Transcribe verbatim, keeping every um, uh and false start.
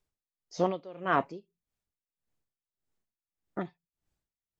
Sono tornati? Ah.